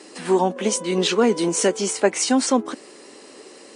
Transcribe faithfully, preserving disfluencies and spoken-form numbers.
vous remplissent d'une joie et d'une satisfaction sans précédent.